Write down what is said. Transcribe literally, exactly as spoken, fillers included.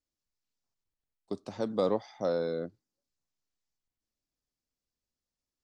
كنت احب اروح آه،